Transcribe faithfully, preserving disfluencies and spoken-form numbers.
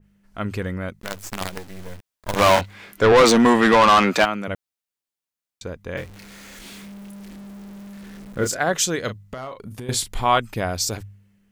I'm kidding, that that's not it either. Although, there was a movie going on in town that I that day. It was actually about this podcast. I've